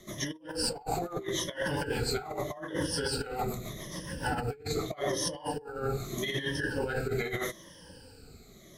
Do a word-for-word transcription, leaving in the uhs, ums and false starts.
Juliet software, which technically is now a part of Cisco. Uh, they supply the software needed to collect the data.